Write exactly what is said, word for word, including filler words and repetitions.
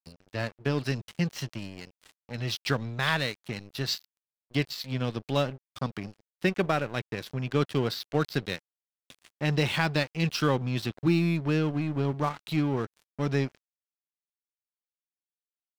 that builds intensity and, and is dramatic and just gets, you know, the blood pumping. Think about it like this. When you go to a sports event and they have that intro music, we will, we will rock you, or, or they,